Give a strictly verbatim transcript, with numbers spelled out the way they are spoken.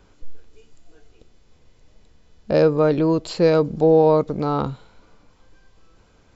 эволюция борна